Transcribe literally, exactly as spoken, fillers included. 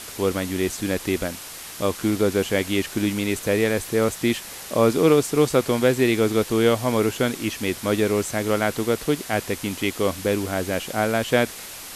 kormánygyűlés szünetében. A külgazdasági és külügyminiszter jelezte azt is, az orosz Rosatom vezérigazgatója hamarosan ismét Magyarországra látogat, hogy áttekintsék a beruházás állását,